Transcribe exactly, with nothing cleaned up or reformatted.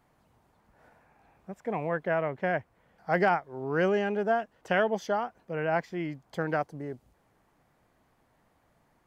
That's gonna work out okay. I got really under that. Terrible shot, but it actually turned out to be a